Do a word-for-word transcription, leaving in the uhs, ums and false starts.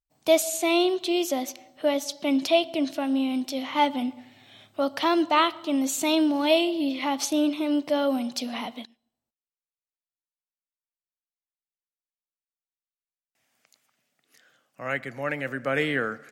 This same Jesus who has been taken from you into heaven will come back in the same way you have seen him go into heaven. All right, good morning, everybody, or